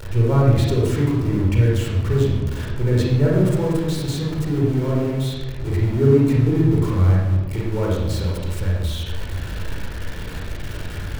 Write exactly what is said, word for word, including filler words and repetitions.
Giovanni still frequently returns from prison, but as he never forfeits the sympathy of the audience, if he really committed the crime, it was in self-defense.